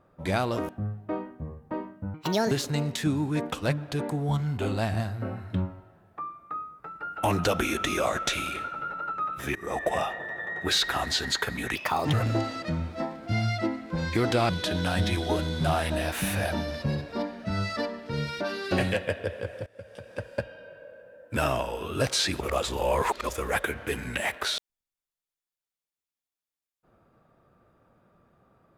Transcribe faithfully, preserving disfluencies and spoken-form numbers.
Gallup, and you're listening to Eclectic Wonderland on W D R T, Viroqua, Wisconsin's community cauldron. You're dialed to ninety-one point nine F M. Now, let's see what Oslo of the record bin next.